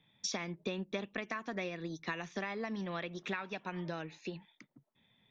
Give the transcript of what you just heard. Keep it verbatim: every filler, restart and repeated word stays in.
Vicente è interpretata da Enrica, la sorella minore di Claudia Pandolfi.